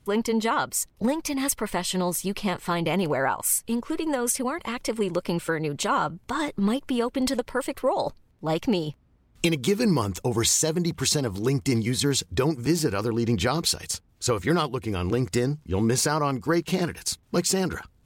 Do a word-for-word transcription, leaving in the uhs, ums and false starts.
LinkedIn Jobs. LinkedIn has professionals you can't find anywhere else, including those who aren't actively looking for a new job, but might be open to the perfect role, like me. In a given month, over seventy percent of LinkedIn users don't visit other leading job sites. So if you're not looking on LinkedIn, you'll miss out on great candidates, like Sandra.